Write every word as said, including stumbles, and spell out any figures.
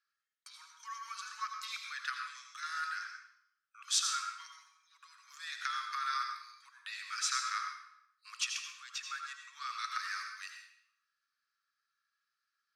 Olugoloboze lwa Equator mu Uganda lusangibwa ku luguudo oluva e Kampala okudda e Masaka mu kitundu ekimanyiddwa nga Kayabwe.